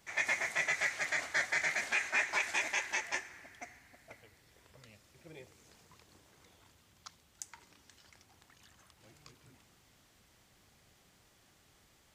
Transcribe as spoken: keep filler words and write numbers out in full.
Coming in.